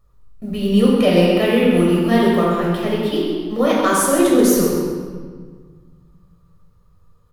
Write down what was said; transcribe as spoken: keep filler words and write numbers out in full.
বিনিয়োগ কেলেংকাৰীৰ বলি হোৱা লোকৰ সংখ্যা দেখি মই আচৰিত হৈছোঁ।